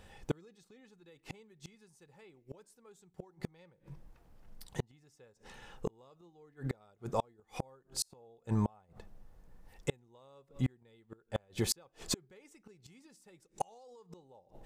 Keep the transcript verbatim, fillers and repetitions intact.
The religious leaders of the day came to Jesus and said, hey, what's the most important commandment? And Jesus says, love the Lord your God with all your heart, soul, and mind, and love your neighbor as yourself. So basically, Jesus takes all of the law,